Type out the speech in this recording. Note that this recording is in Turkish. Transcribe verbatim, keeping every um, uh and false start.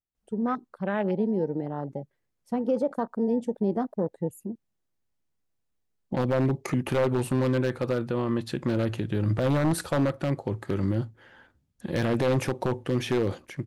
Duruma karar veremiyorum herhalde. Sen gelecek hakkında en çok neyden korkuyorsun? Ama ben bu kültürel bozulma nereye kadar devam edecek merak ediyorum. Ben yalnız kalmaktan korkuyorum ya. Herhalde en çok korktuğum şey o. Çünkü